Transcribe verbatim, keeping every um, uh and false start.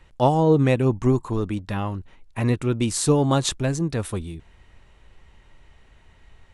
all Meadowbrook will be down, and it will be so much pleasanter for you.